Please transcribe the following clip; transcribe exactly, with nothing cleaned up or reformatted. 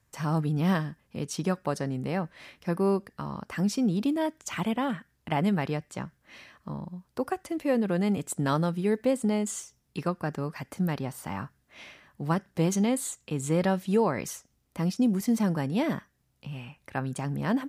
자업이냐의 직역 버전인데요. 결국 어, 당신 일이나 잘해라 라는 말이었죠. 어, 똑같은 표현으로는 It's none of your business 이것과도 같은 말이었어요. What business is it of yours? 당신이 무슨 상관이야? 예, 그럼 이 장면 한